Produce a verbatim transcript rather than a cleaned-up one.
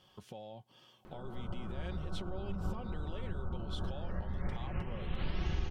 fall. R V D then hits a rolling thunder later, but was caught on the top rope.